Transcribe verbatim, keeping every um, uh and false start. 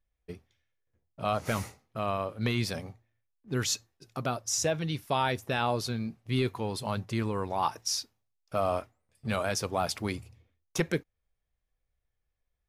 uh, found uh, amazing. There's about seventy-five thousand vehicles on dealer lots, uh, you know, as of last week. Typically,